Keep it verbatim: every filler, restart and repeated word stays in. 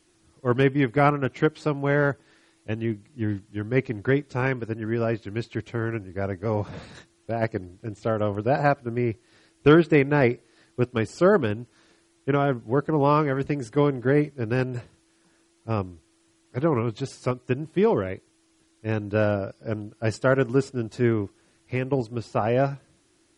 Or maybe you've gone on a trip somewhere and you, you're, you're making great time, but then you realize you missed your turn and you got to go back and, and start over. That happened to me Thursday night with my sermon. You know, I'm working along, everything's going great, and then, um, I don't know, it just something didn't feel right. And uh, and I started listening to Handel's Messiah